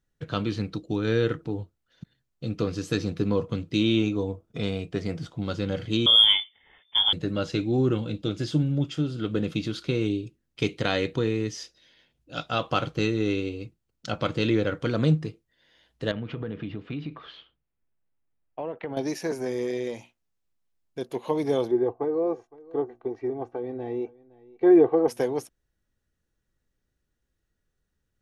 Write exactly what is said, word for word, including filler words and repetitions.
cambios en tu cuerpo, entonces te sientes mejor contigo, eh, te sientes con más energía, te sientes más seguro, entonces son muchos los beneficios que, que trae pues a- aparte de, aparte de liberar pues la mente, trae muchos beneficios físicos. Ahora que me dices de, de tu hobby de los videojuegos, creo que coincidimos también ahí. ¿Qué videojuegos te gustan?